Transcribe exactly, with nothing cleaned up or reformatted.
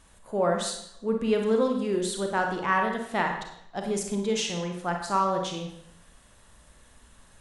course, would be of little use without the added effect of his condition reflexology.